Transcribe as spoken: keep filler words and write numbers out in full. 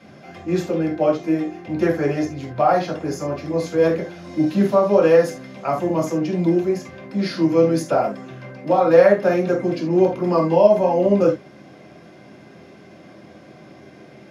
Isso também pode ter interferência de baixa pressão atmosférica, o que favorece a formação de nuvens e chuva no estado. O alerta ainda continua para uma nova onda